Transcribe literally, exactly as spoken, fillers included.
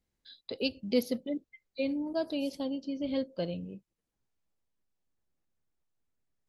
तो एक discipline maintain होगा तो ये सारी चीजें हेल्प करेंगी।